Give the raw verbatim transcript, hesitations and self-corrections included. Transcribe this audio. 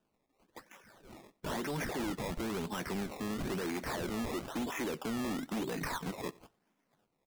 台中市立宝贝文化中心是位于台中市西区的公立艺文场所，